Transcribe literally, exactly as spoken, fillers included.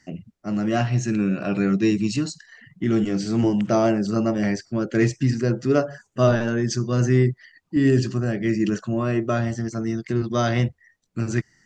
andamiajes en el- alrededor de edificios y los niños se montaban en esos andamiajes como a tres pisos de altura para ver el sofá así y el sofá tenía que decirles como, hey, bájense, me están diciendo que los bajen, no sé